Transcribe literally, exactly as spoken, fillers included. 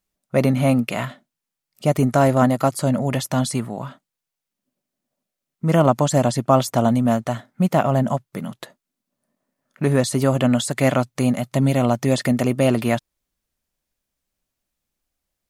Vedin henkeä. Jätin taivaan ja katsoin uudestaan sivua. Miralla poseerasi palstalla nimeltä Mitä olen oppinut. Lyhyessä johdannossa kerrottiin, että Mirella työskenteli Belgiassa